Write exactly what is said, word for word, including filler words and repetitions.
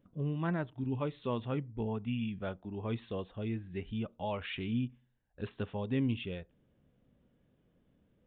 عموماً از گروه‌های سازهای بادی و گروه‌های سازهای زهی آرشه‌ای استفاده میشه